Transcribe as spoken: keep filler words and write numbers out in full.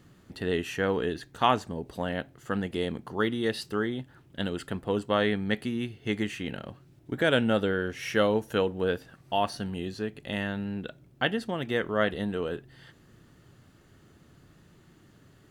Today's show is Cosmo Plant from the game Gradius three, and it was composed by Miki Higashino. We got another show filled with awesome music, and I just want to get right into it.